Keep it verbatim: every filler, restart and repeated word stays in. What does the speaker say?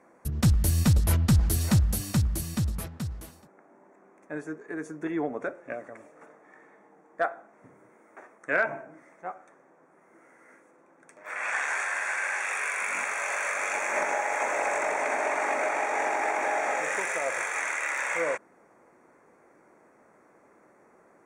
En dit is het, dit is het driehonderd, hè? Ja, kan. Ja. Ja? Ja. Dat is goed,